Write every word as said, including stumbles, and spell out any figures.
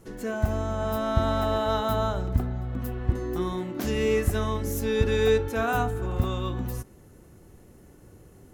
En présence de ta force.